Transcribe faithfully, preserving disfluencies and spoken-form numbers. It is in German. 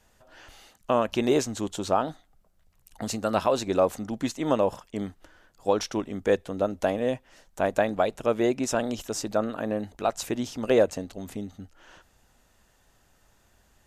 äh, genesen sozusagen und sind dann nach Hause gelaufen. Du bist immer noch im Rollstuhl im Bett und dann deine, dein, dein weiterer Weg ist eigentlich, dass sie dann einen Platz für dich im Reha-Zentrum finden.